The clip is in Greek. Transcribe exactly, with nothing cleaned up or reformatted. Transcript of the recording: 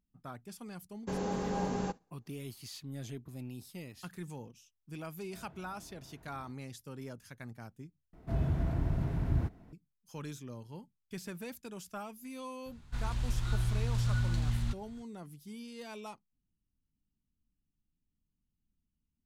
και στον εαυτό μου και στον εαυτό μου. Ότι έχεις μια ζωή που δεν είχες. Ακριβώς. Δηλαδή είχα πλάσει αρχικά μια ιστορία ότι είχα κάνει κάτι χωρίς λόγο και σε δεύτερο στάδιο κάπως υποχρέωσα τον εαυτό μου να βγει, αλλά